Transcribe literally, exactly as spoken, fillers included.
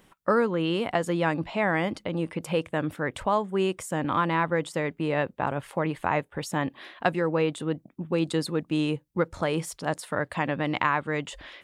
early as a young parent, and you could take them for twelve weeks, and on average there'd be a, about a forty-five percent of your wage would wages would be replaced. That's for kind of an average